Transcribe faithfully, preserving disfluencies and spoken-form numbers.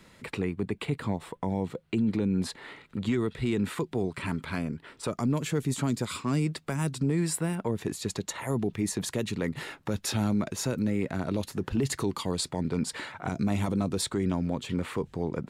with the kick-off of England's European football campaign. So I'm not sure if he's trying to hide bad news there or if it's just a terrible piece of scheduling, but um, certainly uh, a lot of the political correspondents uh, may have another screen on watching the football at